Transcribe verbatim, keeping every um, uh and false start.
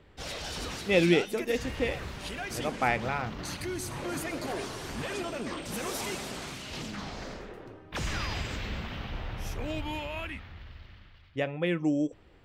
เนี่ยดูดิเจ้าเจ๊เจ๊แล้วก็แปลงร่างยังไม่รู้